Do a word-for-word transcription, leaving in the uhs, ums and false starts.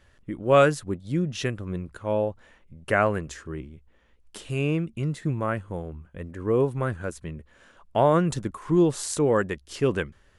It was what you gentlemen call gallantry, came into my home and drove my husband on to the cruel sword that killed him.